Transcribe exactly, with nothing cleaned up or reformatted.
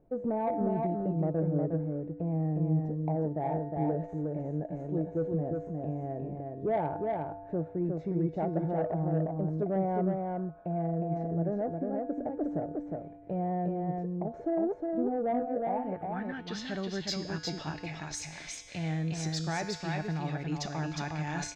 is now knee-deep in motherhood and all of that bliss and sleeplessness, and yeah, yeah, feel free to reach out to her on Instagram and let her know if you like this episode. And also, you know, while you're at it, why not just head over to Apple Podcasts and subscribe if you haven't already to our podcast.